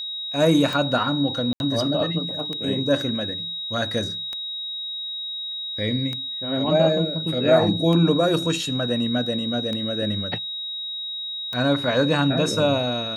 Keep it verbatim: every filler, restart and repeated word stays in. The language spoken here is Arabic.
اي حد عمه كان هو مهندس انت اصلا مدني تخصص يقوم ايه؟ داخل مدني وهكذا. فاهمني؟ تمام، هو انت اصلا فبقى تخصص ايه يا فبقى إيه، عمر؟ كله بقى يخش مدني مدني مدني مدني مدني. انا في اعدادي هندسه ايوه.